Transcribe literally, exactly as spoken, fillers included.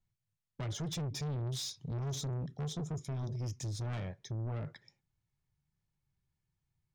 By switching teams, Lawson also fulfilled his desire to work